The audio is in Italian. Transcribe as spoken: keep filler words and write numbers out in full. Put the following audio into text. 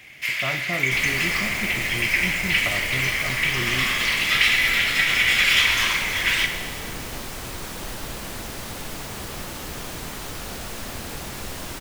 Sostanza le sue ricette che sono consultate nel campo degli